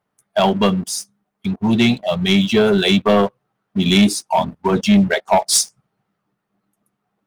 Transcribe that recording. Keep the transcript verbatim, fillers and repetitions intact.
albums, including a major label release on Virgin Records.